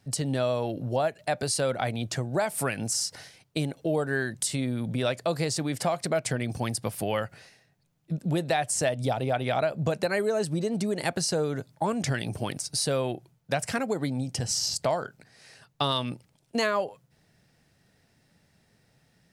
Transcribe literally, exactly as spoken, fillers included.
to know what episode I need to reference in order to be like, okay, so we've talked about turning points before. With that said, yada, yada, yada. But then I realized we didn't do an episode on turning points. So that's kind of where we need to start. Um, now,